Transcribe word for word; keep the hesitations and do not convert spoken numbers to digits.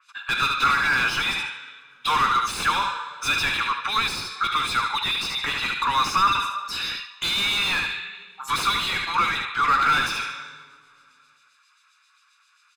Это дорогая жизнь, дорого все, затягивай пояс, готовься худеть, никаких круассанов и высокий уровень бюрократии.